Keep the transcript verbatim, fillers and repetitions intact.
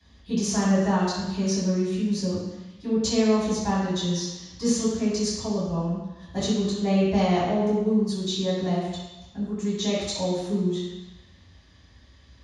He decided that, in case of a refusal, he would tear off his bandages, dislocate his collar bone, that he would lay bare all the wounds which he had left, and would reject all food.